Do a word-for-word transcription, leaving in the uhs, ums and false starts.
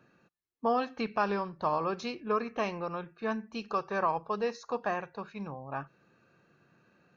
Molti paleontologi lo ritengono il più antico teropode scoperto finora.